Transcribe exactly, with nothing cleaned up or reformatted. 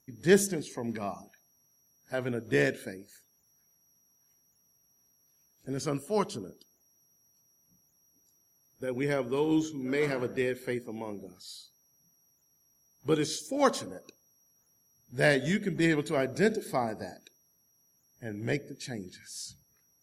distance from God, having a dead faith. And it's unfortunate that we have those who may have a dead faith among us. But it's fortunate that you can be able to identify that and make the changes.